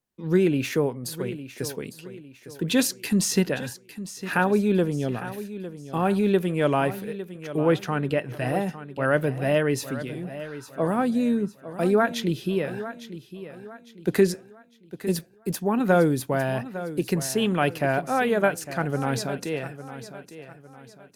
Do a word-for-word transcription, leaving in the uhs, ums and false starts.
really short and sweet really this week. Really but just consider, just consider how are you living your life? Are you living your, are you living your life always trying to get there, wherever there is for you? Or are you are you actually here? Because it's it's one of those where it can seem like a, oh yeah, that's kind of a nice idea.